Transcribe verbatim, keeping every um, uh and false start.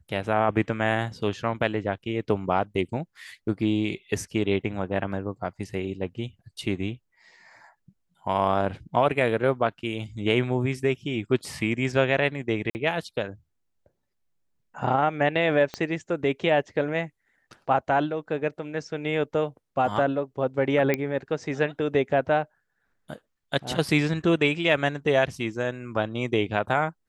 कैसा, अभी तो मैं सोच रहा हूँ पहले जाके ये तुम बात देखूं, क्योंकि इसकी रेटिंग वगैरह मेरे को काफ़ी सही लगी, अच्छी थी। और और क्या कर रहे हो बाकी? यही मूवीज देखी, कुछ सीरीज वगैरह नहीं देख रही क्या आजकल? हाँ, मैंने वेब सीरीज तो देखी आजकल में। पाताल लोक, अगर तुमने सुनी हो तो। हाँ। पाताल लोक बहुत बढ़िया लगी मेरे को, सीजन टू देखा था। अ- अच्छा, हाँ। सीजन टू देख लिया? मैंने तो यार सीजन वन ही देखा था।